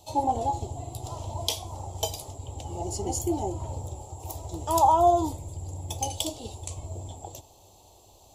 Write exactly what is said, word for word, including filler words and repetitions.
Yung malalaki. Galing si Destin ay. Oo, oo. Kahit puti.